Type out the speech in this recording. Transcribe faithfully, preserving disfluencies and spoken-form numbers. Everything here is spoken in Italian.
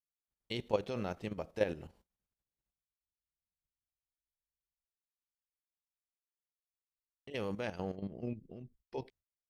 e poi tornate in battello. E vabbè, un, un, un po'.